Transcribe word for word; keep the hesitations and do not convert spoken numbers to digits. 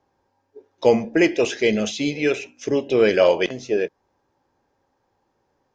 Completos genocidios fruto de la obediencia del pueblo.